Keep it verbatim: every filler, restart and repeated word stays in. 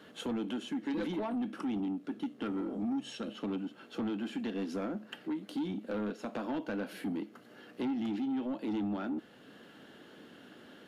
sur le dessus, une, une, une pruine, une petite euh, mousse sur le, sur le dessus des raisins, oui. qui euh, s'apparente à la fumée. Et les vignerons et les moines